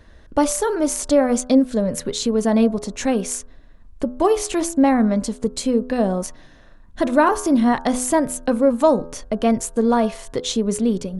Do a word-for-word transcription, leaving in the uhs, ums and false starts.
By some mysterious influence which she was unable to trace, the boisterous merriment of the two girls had roused in her a sense of revolt against the life that she was leading.